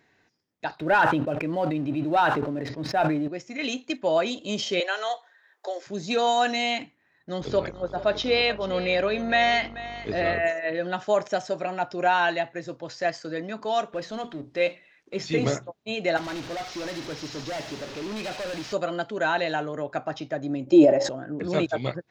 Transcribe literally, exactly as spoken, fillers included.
catturate, in qualche modo individuate come responsabili di questi delitti, poi inscenano confusione, non so che cosa facevo, non ero in me, esatto. eh, una forza sovrannaturale ha preso possesso del mio corpo, e sono tutte estensioni sì, ma... della manipolazione di questi soggetti, perché l'unica cosa di sovrannaturale è la loro capacità di mentire, insomma, l'unica esatto, cosa... ma...